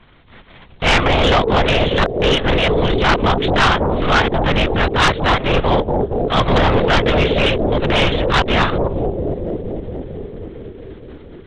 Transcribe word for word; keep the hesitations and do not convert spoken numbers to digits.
તેમણે લોકોને શક્તિ અને ઉર્જા બક્ષતા સ્વર્ગ અને પ્રકાશના દેવો અમોઘ વ્રત વિશે ઉપદેશ આપ્યા.